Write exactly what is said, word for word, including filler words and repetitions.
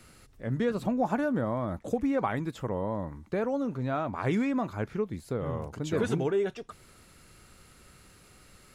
엔비에이에서 성공하려면 코비의 마인드처럼 때로는 그냥 마이웨이만 갈 필요도 있어요. 음, 근데 그래서 문... 머레이가 쭉